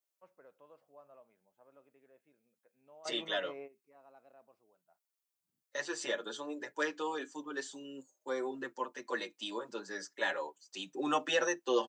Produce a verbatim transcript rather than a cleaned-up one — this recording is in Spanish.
pero todos jugando a lo mismo. ¿Sabes lo que te quiero decir? No hay sí, uno claro. que, que haga la guerra por su cuenta. Eso es cierto. Es un, después de todo, el fútbol es un juego, un deporte colectivo. Entonces, claro, si uno pierde, todos